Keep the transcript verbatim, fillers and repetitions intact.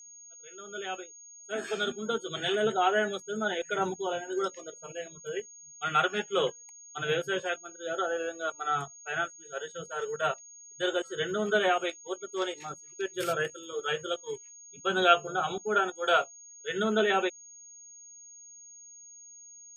రెండు వందల యాభై సార్ కొందరికి ఉండొచ్చు, మన నెల నెలకు ఆదాయం వస్తుంది, మనం ఎక్కడ అమ్ముకోవాలనేది కూడా కొందరు సందేహం ఉంటుంది. మన నర్మేట్లో మన వ్యవసాయ శాఖ మంత్రి గారు, అదేవిధంగా మన finance minister Harish Rao sir కూడా ఇద్దరు కలిసి రెండు వందల యాభై కోట్లతోని మన సిద్దిపేట జిల్లా రైతులు రైతులకు ఇబ్బంది కాకుండా అమ్ముకోవడానికి కూడా రెండు వందల యాభై